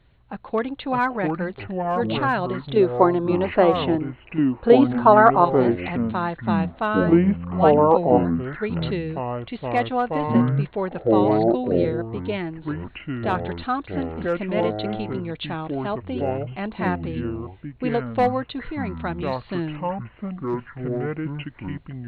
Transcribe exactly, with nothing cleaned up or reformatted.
According to our records, your child is due for an immunization. Please call our office at five five five, one four three two to schedule a visit before the fall school year begins. Doctor Thompson is committed to keeping your child healthy and happy. We look forward to hearing from you soon.